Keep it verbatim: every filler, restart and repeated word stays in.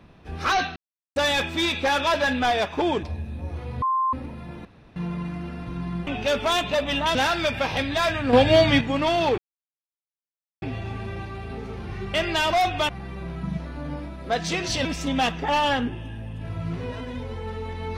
حتى يكفيك غدا ما يكون. كفاك بالهم فحملان الهموم جنون. إن ربك ما تشيلش نفسي مكان